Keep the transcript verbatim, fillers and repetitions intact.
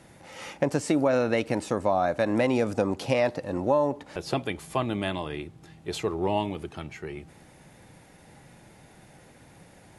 and to see whether they can survive. And many of them can't and won't. That something fundamentally is sort of wrong with the country.